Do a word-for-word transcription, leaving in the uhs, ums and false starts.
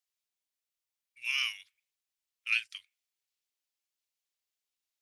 Wow, alto.